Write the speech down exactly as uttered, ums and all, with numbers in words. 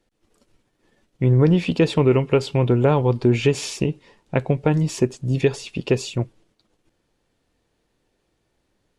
Une modification de l'emplacement de l'arbre de Jessé accompagne cette diversification.